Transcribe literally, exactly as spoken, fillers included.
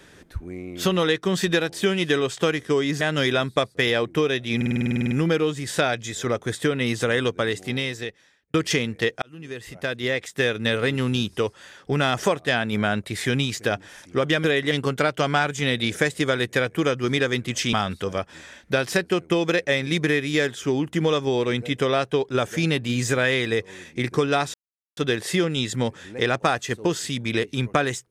Sono le considerazioni dello storico israeliano Ilan Pappé, autore di numerosi saggi sulla questione israelo-palestinese, docente all'Università di Exeter nel Regno Unito, una forte anima antisionista. Lo abbiamo incontrato a margine di Festival Letteratura duemilaventicinque a Mantova. Dal sette ottobre è in libreria il suo ultimo lavoro intitolato La fine di Israele, il collasso del sionismo e la pace possibile in Palestina.